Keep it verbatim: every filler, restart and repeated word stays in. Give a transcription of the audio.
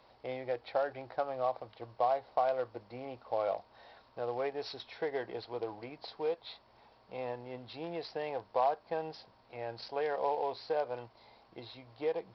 and you've got charging coming off of your bifilar Bedini coil. Now the way this is triggered is with a reed switch, and the ingenious thing of Bodkins and Slayer oh oh seven is you get it